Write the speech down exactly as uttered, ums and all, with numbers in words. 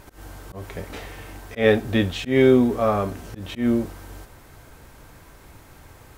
Okay. And did you um, did you